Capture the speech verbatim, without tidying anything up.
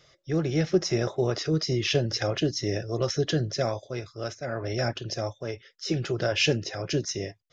尤里耶夫节或秋季圣乔治节，俄罗斯正教会和塞尔维亚正教会庆祝的圣乔治节。